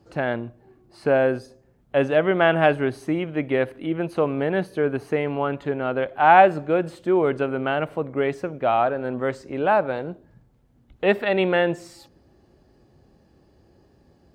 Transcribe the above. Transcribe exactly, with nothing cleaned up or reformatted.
ten says, as every man has received the gift, even so minister the same one to another as good stewards of the manifold grace of God. And then verse eleven, if any man